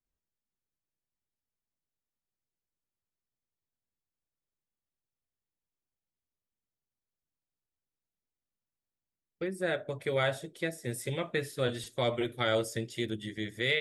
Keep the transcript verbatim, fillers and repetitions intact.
Pois é, porque eu acho que assim, se uma pessoa descobre qual é o sentido de viver,